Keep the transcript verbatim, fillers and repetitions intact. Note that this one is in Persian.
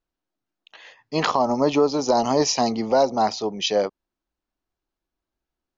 این خانمه جزو زنهای سنگین وزن محسوب میشه